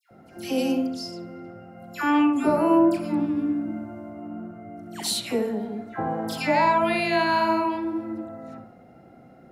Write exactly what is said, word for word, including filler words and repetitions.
Peace, I'm broken. I should carry on.